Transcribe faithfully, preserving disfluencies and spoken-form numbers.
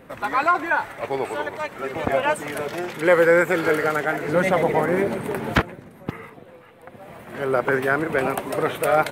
Τα καλώδια! Από εδώ, από εδώ. Βλέπετε, δεν θέλει τελικά να κάνει δηλώσεις, αποχωρεί. Έλα παιδιά, μην μπαίνω μπροστά.